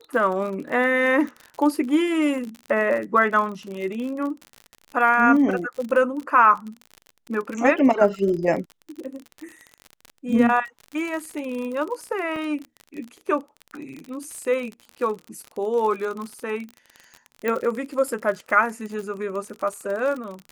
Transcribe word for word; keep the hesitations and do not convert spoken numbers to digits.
Então, é, consegui é, guardar um dinheirinho para estar hum. comprando um carro. Meu primeiro. Ai, que maravilha. E hum. aí, assim, eu não sei o que, que eu. Não sei o que, que eu escolho, eu não sei. Eu, eu vi que você tá de carro, esses dias eu vi você passando.